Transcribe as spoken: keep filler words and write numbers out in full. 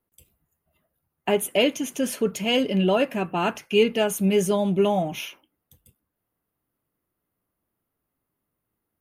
Als ältestes Hotel in Leukerbad gilt das Maison Blanche.